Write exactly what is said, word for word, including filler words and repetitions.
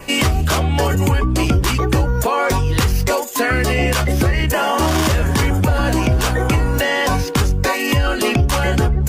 Come on with me, we go party. Let's go turn it upside down. Everybody looking at us, cause they only wanna